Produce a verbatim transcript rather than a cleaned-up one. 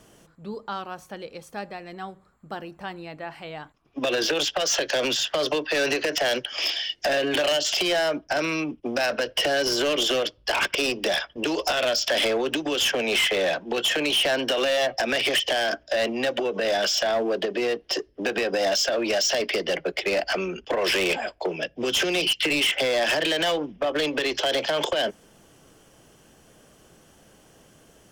دوو ئاڕاستە لە ئێستادا لەناو بەریتانیادا هەیە. بەڵێ زۆر سپاس دەکەم، سپاس بۆ پەیوەندیەکەتان. لە ڕاستیە ئەم بابەتە زۆر زۆر تعقیدە. دوو ئاڕاستە هەیە و دوو بۆچوونیش هەیە. بۆچوونیشیان دەڵێ ئەمە هێشتا نەبووە بە یاسا و دەبێت ببێ بە یاسا و یاسای پێدەربکرێ ئەم پرۆژەی حکوومەت. بۆچوونێکی تریش هەیە هەر لەناو با بڵێن بەریتانیەکان خۆیان